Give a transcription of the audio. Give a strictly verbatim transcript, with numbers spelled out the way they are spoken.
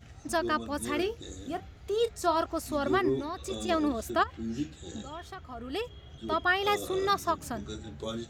जका पछाडि यति चर्को स्वरमा नचिच्याउनुहोस् त। दर्शकहरूले तपाईँलाई सुन्न सक्छन्।